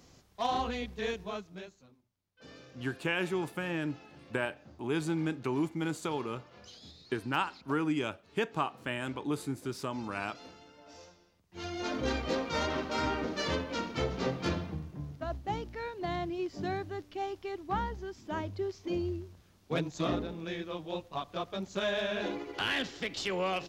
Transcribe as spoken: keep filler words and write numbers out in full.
All he did was miss him. Your casual fan that lives in Duluth, Minnesota, is not really a hip-hop fan, but listens to some rap. The baker man, he served the cake, it was a sight to see. When suddenly the wolf popped up and said, I'll fix you off.